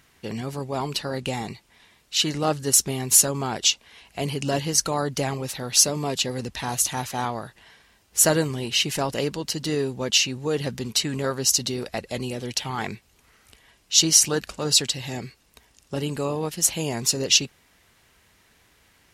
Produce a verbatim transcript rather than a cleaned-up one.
and overwhelmed her again. She loved this man so much, and had let his guard down with her so much over the past half hour. Suddenly she felt able to do what she would have been too nervous to do at any other time. She slid closer to him, letting go of his hand so that she